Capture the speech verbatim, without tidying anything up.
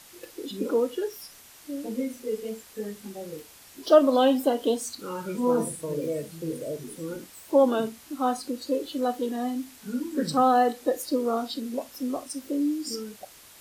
Is he gorgeous? Yeah. And who's the guest uh, somebody? John Malone's our guest. Oh, he's wonderful, yes, he's excellent. Former high school teacher, lovely man. Mm. Retired, but still writing lots and lots of things. Mm.